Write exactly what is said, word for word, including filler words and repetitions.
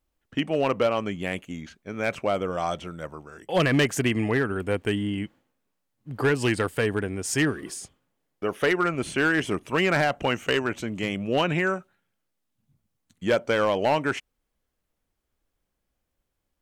People want to bet on the Yankees, and that's why their odds are never very good. Oh, and it makes it even weirder that the Grizzlies are favored in the series. They're favored in the series. They're three and a half point favorites in game one here, yet they're a longer